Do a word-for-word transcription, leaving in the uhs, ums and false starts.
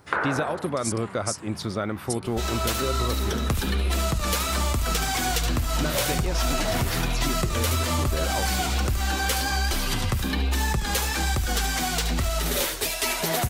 Diese Autobahnbrücke hat ihn zu seinem Foto unter der Brücke. Nach der ersten identifizierte er das Modell aus.